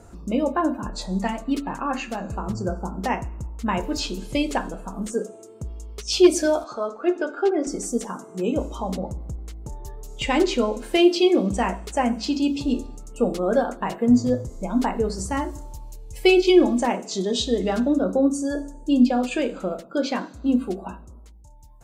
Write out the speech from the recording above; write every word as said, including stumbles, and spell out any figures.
没有办法承担一百二十万房子的房贷，买不起飞涨的房子。汽车和 cryptocurrency 市场也有泡沫。全球非金融债占 G D P 总额的 百分之两百六十三。非金融债指的是员工的工资、应交税和各项应付款。